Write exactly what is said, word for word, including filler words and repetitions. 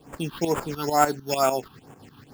He forces a ride while